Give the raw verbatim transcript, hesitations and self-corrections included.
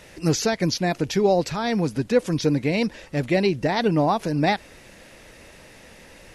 In the second snap, the two all-time was the difference in the game. Evgeny Dadonov and Matt